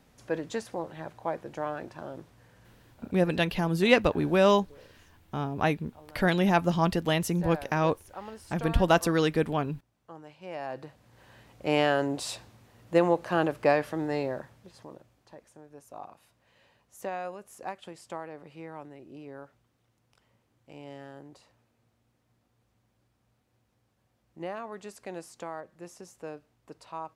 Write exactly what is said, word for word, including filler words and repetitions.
but it just won't have quite the drying time. We haven't done Kalamazoo yet, but we will. Um, I currently have the Haunted Lansing so book out. I've been told that's a really good one. On the head, and then we'll kind of go from there. I just want to take some of this off. So let's actually start over here on the ear. And now we're just going to start, this is the, the top